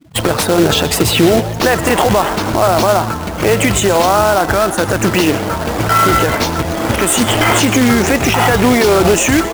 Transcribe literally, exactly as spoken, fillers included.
Personne à chaque session. Lève, t'es trop bas. Voilà, voilà. Et tu tires, voilà, comme ça, t'as tout pigé. Nickel. Parce que si, si tu fais toucher ta douille euh, dessus,